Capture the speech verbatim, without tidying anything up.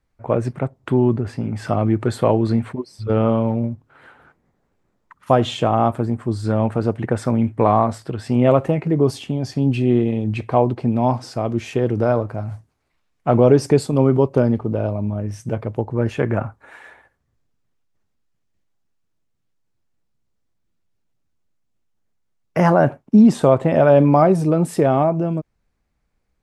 quase pra tudo, assim, sabe? O pessoal usa infusão, faz chá, faz infusão, faz aplicação em plastro, assim, e ela tem aquele gostinho, assim, de, de caldo quinó, sabe? O cheiro dela, cara. Agora eu esqueço o nome botânico dela, mas daqui a pouco vai chegar. Ela, isso, ela tem, ela é mais lanceada,